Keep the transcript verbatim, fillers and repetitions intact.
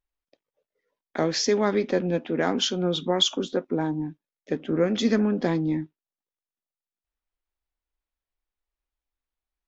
El seu hàbitat natural són els boscos de plana, de turons i de muntanya.